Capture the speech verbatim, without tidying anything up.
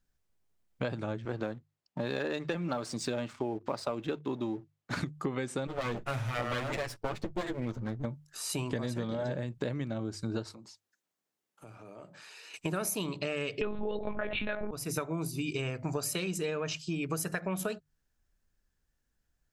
Verdade, verdade. É, é interminável, assim, se a gente for passar o dia todo conversando, vai, vai de Aham. resposta e pergunta, né? Então, Sim, com querendo ou não, certeza. é, é interminável, assim, os assuntos. Aham. Então, assim, é, eu vou compartilhar com vocês alguns vi- é, com vocês. é, Eu acho que você tá com sua